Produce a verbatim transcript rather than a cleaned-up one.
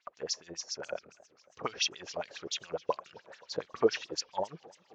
this is uh, push is like switching on a button, so push is on,